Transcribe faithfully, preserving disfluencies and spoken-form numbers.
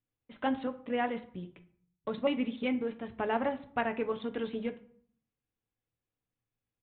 Scansock Real Speak. Os voy dirigiendo estas palabras para que vosotros y yo